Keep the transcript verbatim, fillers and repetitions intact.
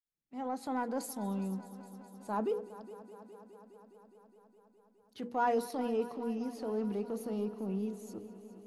relacionado a sonho, sabe? Tipo, ah, eu sonhei com isso, eu lembrei que eu sonhei com isso.